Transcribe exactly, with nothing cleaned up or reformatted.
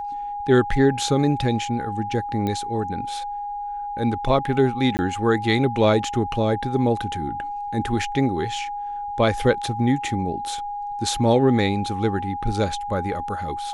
there appeared some intention of rejecting this ordinance, and the popular leaders were again obliged to apply to the multitude, and to extinguish, by threats of new tumults, the small remains of liberty possessed by the Upper House.